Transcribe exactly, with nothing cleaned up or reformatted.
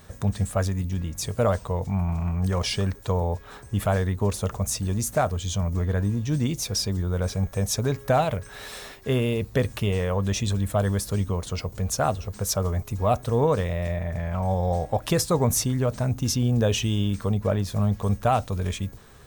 appunto in fase di giudizio, però ecco mh, io ho scelto di fare ricorso al Consiglio di Stato, ci sono due gradi di giudizio a seguito della sentenza del T A R. E perché ho deciso di fare questo ricorso? Ci ho pensato, ci ho pensato ventiquattro ore, ho, ho chiesto consiglio a tanti sindaci con i quali sono in contatto delle città